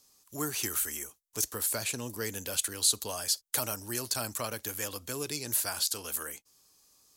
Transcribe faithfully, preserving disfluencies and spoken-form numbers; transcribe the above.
We're here for you with professional-grade industrial supplies. Count on real-time product availability and fast delivery.